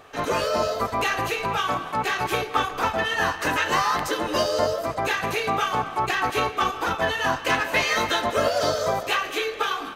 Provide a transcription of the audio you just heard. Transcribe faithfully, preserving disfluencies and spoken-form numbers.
Gotta keep on, gotta keep on pumping it up, 'cause I love to move. Gotta keep on, gotta keep on pumping it up, gotta feel the groove. Gotta keep on.